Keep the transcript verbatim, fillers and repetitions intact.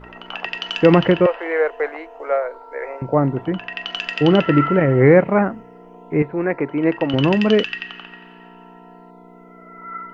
Yo más que todo soy de ver películas de vez en cuando, ¿sí? Una película de guerra es una que tiene como nombre